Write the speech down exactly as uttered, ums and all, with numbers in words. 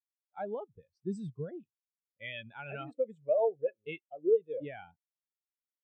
I love this. This is great. And I don't I know. I think this movie's well written. It, I really do. Yeah.